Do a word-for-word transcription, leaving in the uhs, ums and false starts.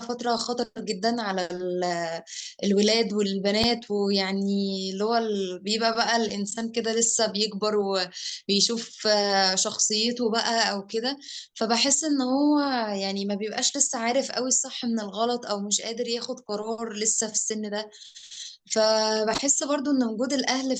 فترة خطر جدا على ال- الولاد والبنات، ويعني اللي هو ال- بيبقى بقى الإنسان كده لسه بيكبر وبيشوف آه، شخصيته بقى أو كده. فبحس إن هو يعني ما بيبقاش لسه عارف قوي الصح من الغلط، أو مش قادر ياخد قرار لسه في السن ده. فبحس برضو ان وجود الاهل